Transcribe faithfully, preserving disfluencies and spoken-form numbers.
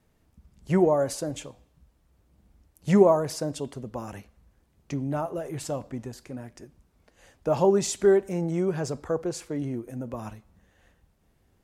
You are essential. You are essential to the body. Do not let yourself be disconnected. The Holy Spirit in you has a purpose for you in the body.